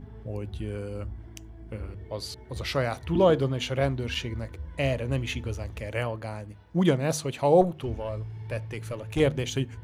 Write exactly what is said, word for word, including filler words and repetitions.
hogy az, az a saját tulajdon, és a rendőrségnek erre nem is igazán kell reagálni. Ugyanez, hogyha autóval tették fel a kérdést, hogy